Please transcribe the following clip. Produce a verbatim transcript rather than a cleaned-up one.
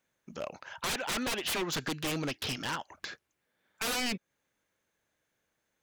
though. I, I'm not sure it was a good game when it came out. I mean,